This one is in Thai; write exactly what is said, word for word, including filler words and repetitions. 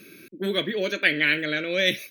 กูกับพี่โอ๊ตจะแต่งงานกันแล้วนะเว้ย